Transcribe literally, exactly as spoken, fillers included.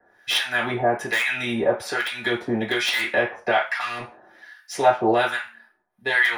that we had today in the episode, you can go to negotiate x dot com slash eleven. There you'll